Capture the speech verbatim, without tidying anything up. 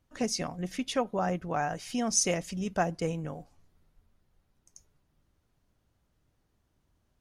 À cette occasion, le futur roi Édouard est fiancé à Philippa d'Hainaut.